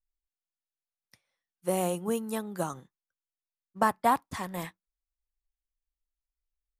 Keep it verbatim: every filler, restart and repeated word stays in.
Về nguyên nhân gần, Badattana.